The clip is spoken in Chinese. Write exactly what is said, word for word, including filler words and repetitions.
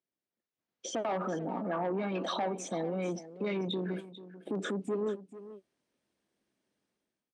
孝顺的，然后愿意掏钱，愿意愿意就是付出精力。